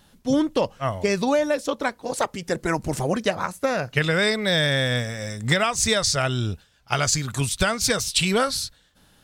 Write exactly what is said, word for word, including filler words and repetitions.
Punto. Oh. Que duela es otra cosa, Peter, pero por favor ya basta. Que le den eh, gracias al, a las circunstancias, Chivas,